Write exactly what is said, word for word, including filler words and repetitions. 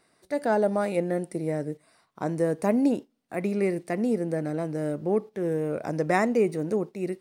கஷ்ட காலமாக என்னன்னு தெரியாது. அந்த தண்ணி அடியில் தண்ணி இருந்ததுனால அந்த போட்டு அந்த பேண்டேஜ் வந்து ஒட்டி இருக்கு